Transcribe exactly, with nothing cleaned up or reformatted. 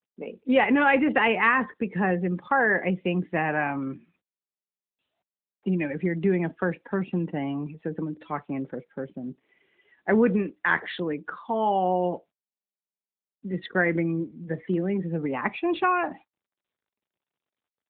me. Yeah, no, I just, I ask because in part, I think that, um, you know, if you're doing a first person thing, so someone's talking in first person, I wouldn't actually call describing the feelings as a reaction shot.